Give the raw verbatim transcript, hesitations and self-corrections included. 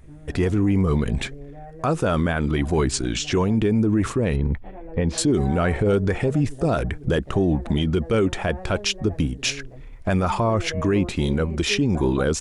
At every moment, other manly voices joined in the refrain, and soon I heard the heavy thud that told me the boat had touched the beach, and the harsh grating of the shingle as